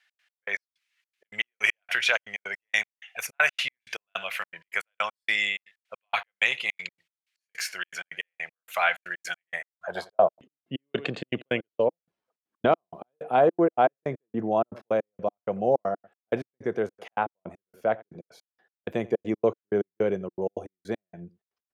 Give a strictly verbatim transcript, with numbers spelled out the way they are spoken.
immediately after checking into the game. It's not a huge dilemma for me because I don't see Ibaka making six threes in a game, five threes in a game. I just don't. You would continue playing Gasol? No, I, I would. I think you'd want to play Ibaka more. I just think that there's a cap on his effectiveness. I think that he looked really good in the role he was in.